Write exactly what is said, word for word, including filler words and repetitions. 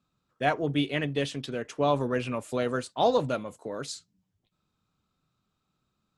That will be in addition to their twelve original flavors, all of them, of course.